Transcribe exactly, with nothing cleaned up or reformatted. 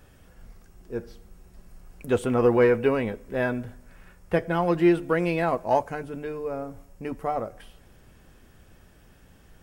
It's just another way of doing it. And technology is bringing out all kinds of new, uh, new products.